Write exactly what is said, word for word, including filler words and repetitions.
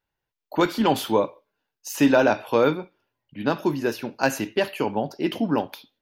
Quoi qu'il en soit, c'est là la preuve d'une improvisation assez perturbante et troublante.